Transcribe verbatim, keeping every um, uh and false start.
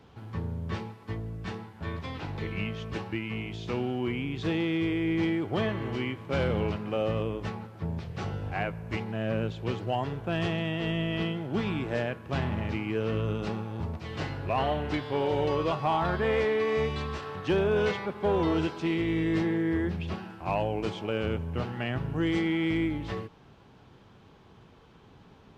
It used to be so easy when we fell in love. Happiness was one thing we had plenty of. Long before the heartache, just before the tears, all that's left are memories